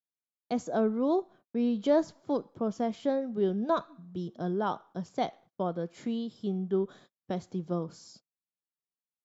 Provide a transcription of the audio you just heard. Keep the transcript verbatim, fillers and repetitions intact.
as a rule religious foot procession will not be allowed except for the three Hindu festivals